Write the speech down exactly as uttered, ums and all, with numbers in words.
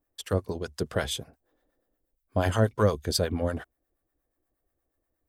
struggle with depression. My heart broke as I mourned her.